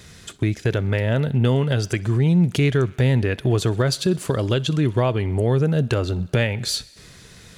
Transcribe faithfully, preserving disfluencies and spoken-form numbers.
This week that a man known as the Green Gator Bandit was arrested for allegedly robbing more than a dozen banks.